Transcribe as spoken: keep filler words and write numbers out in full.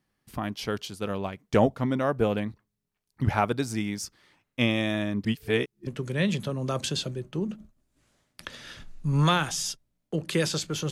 find churches that are like, don't come into our building, you have a disease, and be fit. Muito grande, então não dá para você saber tudo. Mas o que essas pessoas